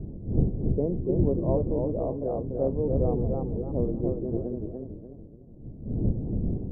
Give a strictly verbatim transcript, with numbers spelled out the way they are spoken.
Benson was also the author of several dramas for television and